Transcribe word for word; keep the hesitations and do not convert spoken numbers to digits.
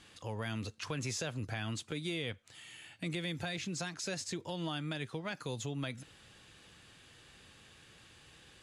or around twenty-seven pounds per year. And giving patients access to online medical records will make